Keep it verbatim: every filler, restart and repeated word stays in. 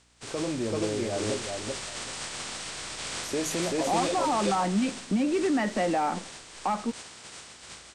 Bakalım diye buraya geldi. geldi. Ses seni Allah Allah, ne, ne gibi mesela? Aklı